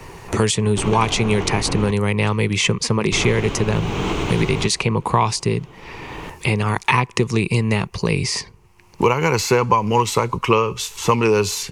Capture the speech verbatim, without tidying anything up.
person who's watching your testimony right now, maybe somebody shared it to them, maybe they just came across it and are actively in that place. What I gotta say about motorcycle clubs, somebody that's